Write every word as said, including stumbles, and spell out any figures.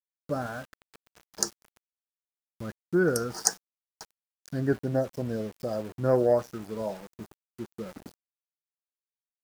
back like this and get the nuts on the other side with no washers at all. Just, just that.